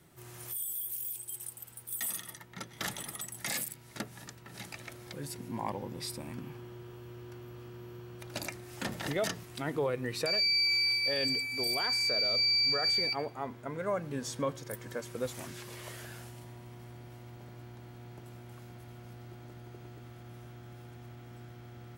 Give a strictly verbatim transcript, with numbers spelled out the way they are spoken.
Where's the model of this thing? There you go. All right, go ahead and reset it. And the last setup, we're actually, I'm, I'm, I'm gonna go ahead and do the smoke detector test for this one.